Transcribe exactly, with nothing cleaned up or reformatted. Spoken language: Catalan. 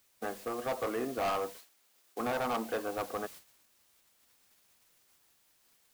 els seus ratolins a Alps, una gran empresa japonesa